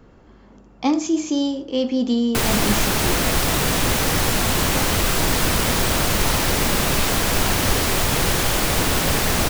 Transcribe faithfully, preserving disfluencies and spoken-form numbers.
N C C, A P D and E C P.